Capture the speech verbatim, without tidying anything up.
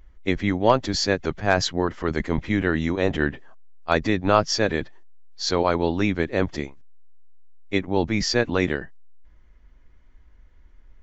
If you want to set the password for the computer you entered, I did not set it, so I will leave it empty. It will be set later.